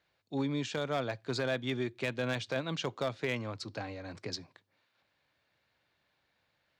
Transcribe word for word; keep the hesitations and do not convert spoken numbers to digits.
Új műsorral legközelebb jövő kedden este nem sokkal fél nyolc után jelentkezünk.